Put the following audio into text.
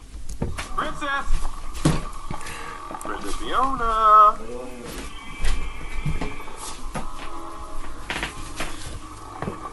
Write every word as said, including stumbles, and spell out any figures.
Princess! Princess Fiona!